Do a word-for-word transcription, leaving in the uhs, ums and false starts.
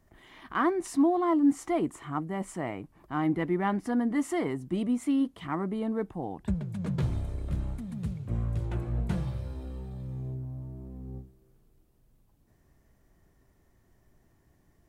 And small island states have their say. I'm Debbie Ransom, and this is B B C Caribbean Report.